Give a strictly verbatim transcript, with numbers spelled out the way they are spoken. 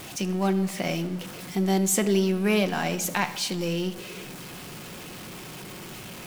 doing one thing, and then suddenly you realise, actually,